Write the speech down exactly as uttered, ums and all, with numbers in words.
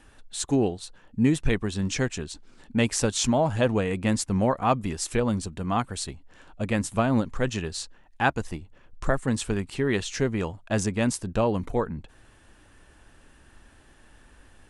Schools, newspapers, and churches make such small headway against the more obvious failings of democracy, against violent prejudice, apathy, preference for the curious trivial, as against the dull important.